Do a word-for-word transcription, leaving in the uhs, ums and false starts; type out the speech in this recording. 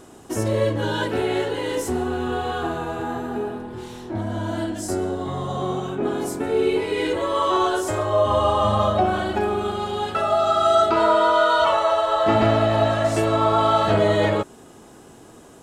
Sing a hill is high, and so must be the soul, my good old Lord.